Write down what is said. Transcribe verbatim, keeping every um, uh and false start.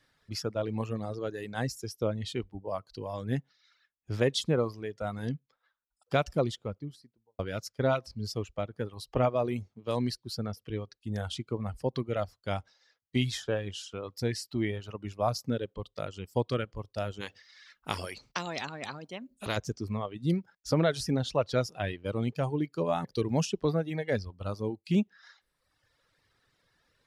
by sa dali možno nazvať aj najcestovanejšie v Bubo aktuálne. Väčšine rozlietané. Katka Lišková, ty už si tu bola viackrát, my sme sa už párkrát rozprávali, veľmi skúsená sprievodkyňa, šikovná fotografka, píšeš, cestuješ, robíš vlastné reportáže, fotoreportáže. Ahoj. Ahoj, ahoj, ahojte. Rád sa tu znova vidím. Som rád, že si našla čas aj Veronika Hulíková, ktorú môžete poznať inak aj z obrazovky.